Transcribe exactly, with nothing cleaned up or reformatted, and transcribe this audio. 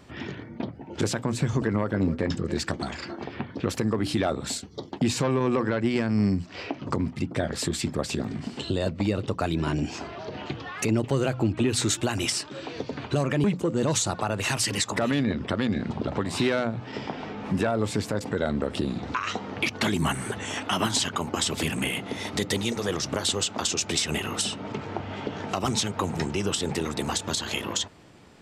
Les aconsejo que no hagan intento de escapar. Los tengo vigilados y solo lograrían complicar su situación. Le advierto, Calimán, que no podrá cumplir sus planes. La organización es muy poderosa para dejarse descubrir. Caminen, caminen. La policía ya los está esperando aquí. Ah, el Calimán avanza con paso firme, deteniendo de los brazos a sus prisioneros. Avanzan confundidos entre los demás pasajeros.